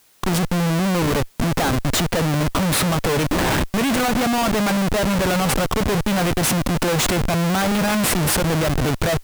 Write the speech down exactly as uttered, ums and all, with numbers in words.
così come un numero di tanti cittadini consumatori. Ben ritrovati a Modem. All'interno della nostra copertina avete sentito Stefan Meyerans, il sorvegliante dei prezzi